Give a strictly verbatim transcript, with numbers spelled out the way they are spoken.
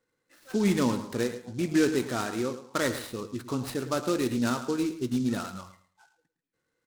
Fu inoltre bibliotecario presso il Conservatorio di Napoli e di Milano.